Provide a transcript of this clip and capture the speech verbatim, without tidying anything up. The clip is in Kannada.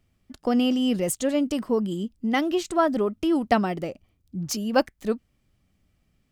ಕೊನೇಲಿ ರೆಸ್ಟೋರೆಂಟಿಗ್ ಹೋಗಿ ನಂಗಿಷ್ಟವಾದ್ ರೊಟ್ಟಿ ಊಟ ಮಾಡ್ದೆ, ಜೀವಕ್ ತೃಪ್ತಿ